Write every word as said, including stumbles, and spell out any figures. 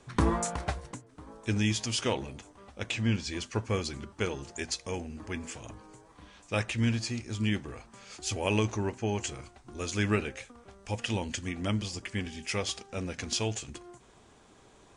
In the east of Scotland, a community is proposing to build its own wind farm. That community is Newborough, so our local reporter, Leslie Riddick, popped along to meet members of the Community Trust and their consultant.